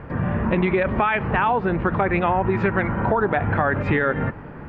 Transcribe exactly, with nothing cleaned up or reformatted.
and you get five thousand for collecting all these different quarterback cards here.